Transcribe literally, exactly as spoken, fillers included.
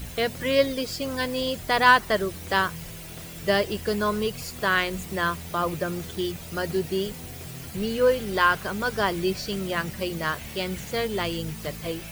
ꯑꯦꯄ꯭ꯔꯤꯜ ꯂꯤꯁꯤꯡ ꯑꯅꯤ ꯇꯔꯥꯇꯔꯨꯛꯇ ꯗ ꯏꯀꯣꯅꯣꯃꯤꯛꯁ ꯇꯥꯏꯝꯁꯅ ꯄꯥꯎꯗꯝꯈꯤ ꯃꯗꯨꯗꯤ ꯃꯤꯑꯣꯏ ꯂꯥꯛꯈ ꯑꯃꯒ ꯂꯤꯁꯤꯡ ꯌꯥꯡꯈꯩꯅ ꯀꯦꯟꯁꯔ ꯂꯥꯌꯦꯡ ꯆꯠꯊꯩ꯫